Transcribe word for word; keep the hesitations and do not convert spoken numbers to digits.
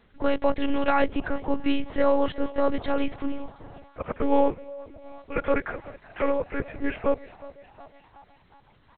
Koje je potrebno uraditi kako bi se ovo što ste obećali ispunilo? Prvo, retorika. Prvo predsjedništvo